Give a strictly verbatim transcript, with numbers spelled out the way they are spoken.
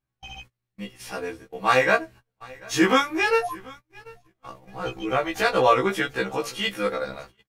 にされる。お前がね、自分がね、あ、お前、恨みちゃんの悪口言ってんのこっち聞いてたからやな。